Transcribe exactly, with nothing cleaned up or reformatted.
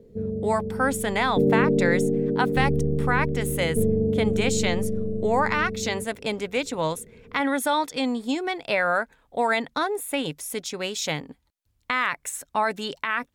or personnel factors affect practices, conditions, or actions of individuals and result in human error or an unsafe situation. Acts are the act